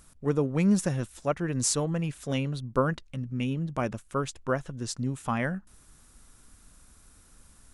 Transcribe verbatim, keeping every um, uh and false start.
Were the wings that had fluttered in so many flames burnt and maimed by the first breath of this new fire?